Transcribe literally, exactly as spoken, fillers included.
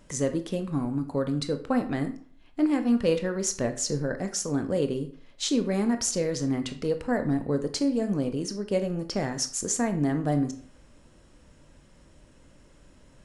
Zebby came home according to appointment, and having paid her respects to her excellent lady, she ran upstairs and entered the apartment where the two young ladies were getting the tasks assigned them by Miss